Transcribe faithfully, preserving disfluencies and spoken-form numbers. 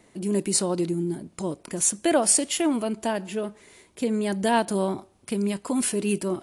di un episodio di un podcast, però se c'è un vantaggio che mi ha dato, che mi ha conferito